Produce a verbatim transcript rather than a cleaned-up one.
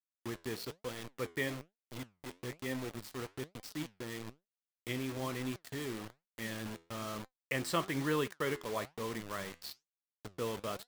with discipline. But then, you, again, with the sort of fifty-seat thing, any one, any two, and um, and something really critical like voting rights, the filibuster.